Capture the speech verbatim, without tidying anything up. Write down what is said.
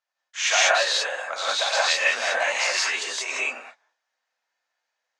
Scheiße, was war das denn für ein hässliches Ding?